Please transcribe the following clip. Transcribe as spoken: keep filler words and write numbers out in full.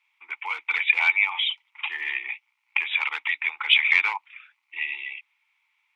después de trece años que, que se repite un callejero y,